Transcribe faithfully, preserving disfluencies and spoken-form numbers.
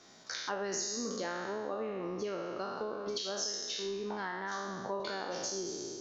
Abayobozi b'umuryango w'abibumbye bavuga ko ikibazo cy'uyu mwana w'umukobwa bakizi